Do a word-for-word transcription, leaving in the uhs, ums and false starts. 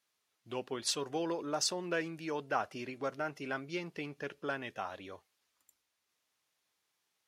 Dopo il sorvolo la sonda inviò dati riguardanti l'ambiente interplanetario.